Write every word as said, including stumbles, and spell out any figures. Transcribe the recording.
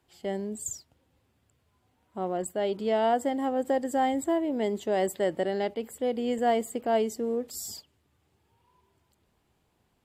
sections. How was the ideas and how was the designs of women's choice leather and latex ladies' ice suits?